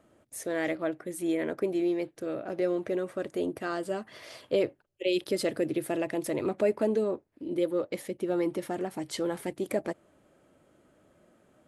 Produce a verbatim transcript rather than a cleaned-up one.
suonare qualcosina, no? Quindi mi metto, abbiamo un pianoforte in casa e parecchio cerco di rifare la canzone, ma poi quando devo effettivamente farla faccio una fatica.